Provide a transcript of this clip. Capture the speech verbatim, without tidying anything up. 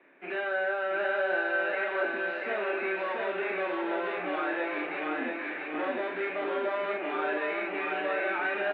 دائرة السوء وغضب الله عليهم وغضب الله عليهم ولعنهم